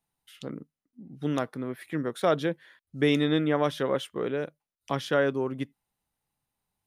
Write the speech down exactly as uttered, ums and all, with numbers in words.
Hani, bunun hakkında bir fikrim yok. Sadece beyninin yavaş yavaş, böyle, aşağıya doğru git